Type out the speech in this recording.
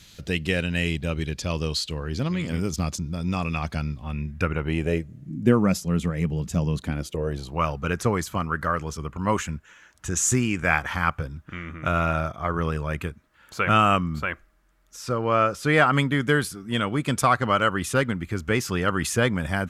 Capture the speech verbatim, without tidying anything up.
that they get in A E W to tell those stories. And I mean, mm-hmm. that's not not a knock on on W W E. They their wrestlers are able to tell those kind of stories as well. But it's always fun, regardless of the promotion, to see that happen. Mm-hmm. Uh, I really like it. Same. Um, Same. So, uh, so yeah, I mean, dude, there's, you know, we can talk about every segment because basically every segment had